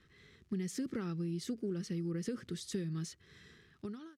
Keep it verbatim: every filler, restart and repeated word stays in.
mõne sõbra või sugulase juures õhtust söömas, on alati